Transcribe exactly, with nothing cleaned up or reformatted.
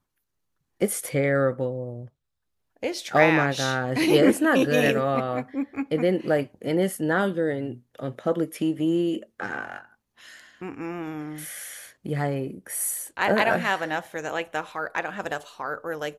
It's terrible. It's Oh my trash. gosh. Yeah, it's not good at all. And then like and it's now you're in on public T V. Ah, Mm-mm. yikes. I, I don't Uh, have enough for that. Like the heart, I don't have enough heart or like